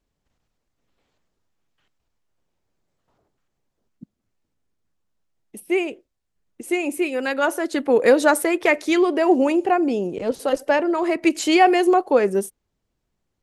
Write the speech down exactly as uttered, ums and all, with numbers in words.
Sim, sim, sim. O negócio é tipo, eu já sei que aquilo deu ruim pra mim. Eu só espero não repetir a mesma coisa.